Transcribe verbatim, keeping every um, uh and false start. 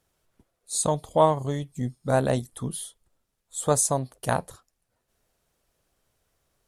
cent trois rue du Balaïtous, soixante-quatre,